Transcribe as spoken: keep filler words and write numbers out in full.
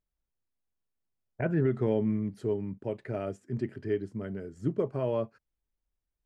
Herzlich willkommen zum Podcast Integrität ist meine Superpower.